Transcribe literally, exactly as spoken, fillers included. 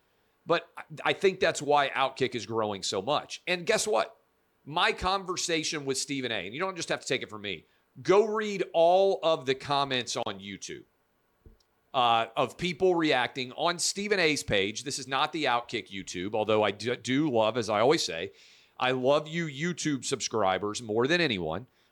But I think that's why Outkick is growing so much. And guess what? My conversation with Stephen A., and you don't just have to take it from me, go read all of the comments on YouTube uh, of people reacting on Stephen A.'s page. This is not the Outkick YouTube, although I do, do love, as I always say, I love you YouTube subscribers more than anyone.